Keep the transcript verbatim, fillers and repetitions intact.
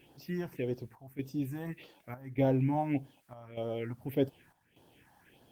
qui avait été prophétisé, euh, également euh, le prophète